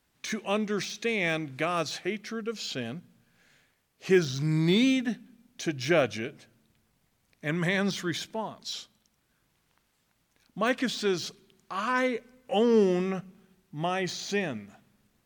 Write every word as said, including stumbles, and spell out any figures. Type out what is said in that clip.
to understand God's hatred of sin, His need to judge it, and man's response. Micah says, I own my sin.